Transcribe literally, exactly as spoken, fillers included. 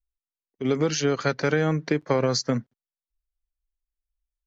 Li vir ji xetereyan tê parastin.